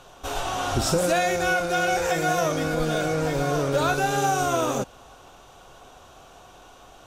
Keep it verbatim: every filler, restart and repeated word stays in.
زینب داره نگاه میکنه. دادا